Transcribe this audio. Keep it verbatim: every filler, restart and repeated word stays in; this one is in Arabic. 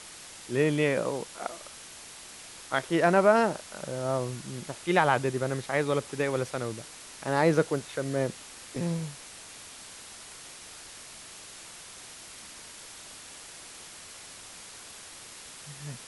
ليه ليه أو- احكي انا بقى. آه، احكي لي على اعدادي بقى، انا مش عايز ولا ابتدائي ولا ثانوي بقى. انا عايزك وانت شمام.